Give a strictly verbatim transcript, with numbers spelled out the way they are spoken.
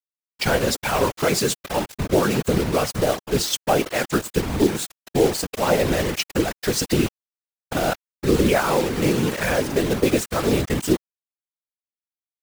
China's power prices prompt warning from the Rust Belt despite efforts to boost global supply and manage electricity. Uh, Liaoning has been the biggest company in consumer